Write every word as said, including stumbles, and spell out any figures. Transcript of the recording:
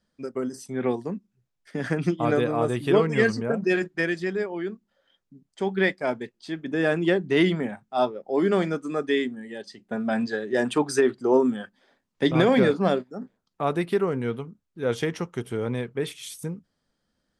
da böyle sinir oldum. Yani inanılmaz. A D Carry oynuyordum ya. Dere, dereceli oyun çok rekabetçi. Bir de yani yer değmiyor abi. Oyun oynadığına değmiyor gerçekten bence. Yani çok zevkli olmuyor. Peki Kanka, ne oynuyordun harbiden? A D Carry oynuyordum. Ya şey çok kötü. Hani beş kişisin.